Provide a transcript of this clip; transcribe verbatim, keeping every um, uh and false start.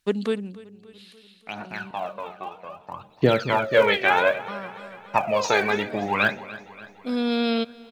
บึนบึนอ่าอ่าต่อต่อต่อต่อต่อเที่ยวเที่ยวเที่ยวอเมริกาแล้วอ่าขับมอเตอร์ไซค์มาริบูแล้วอืม